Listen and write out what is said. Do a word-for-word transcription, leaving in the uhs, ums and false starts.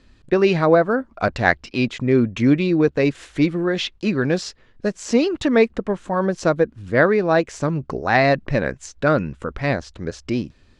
Billy, however, attacked each new duty with a feverish eagerness that seemed to make the performance of it very like some glad penance done for past misdeed.